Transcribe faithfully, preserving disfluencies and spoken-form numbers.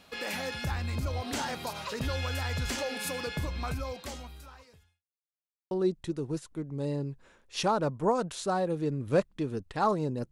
The headline, they know I'm liver. They know Elijah's gold, so they put my logo on flyers. To the whiskered man, shot a broadside of invective Italian at